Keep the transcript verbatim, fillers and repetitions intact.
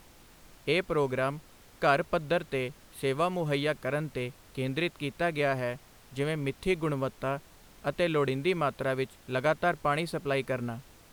ਇਹ ਪ੍ਰੋਗਰਾਮ ਘਰ ਪੱਧਰ ਤੇ ਸੇਵਾ ਮੁਹੱਈਆ ਕਰਨ ਤੇ ਕੇਂਦ੍ਰਿਤ ਕੀਤਾ ਗਿਆ ਹੈ, ਜਿਵੇਂ ਮਿੱਥੀ ਗੁਣਵੱਤਾ ਅਤੇ ਲੋੜੀਂਦੀ ਮਾਤਰਾ ਵਿੱਚ ਲਗਾਤਾਰ ਪਾਣੀ ਸਪਲਾਈ ਕਰਨਾ।